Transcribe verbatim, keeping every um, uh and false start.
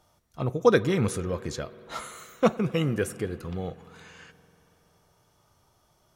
あのここでゲームするわけじゃないんですけれども、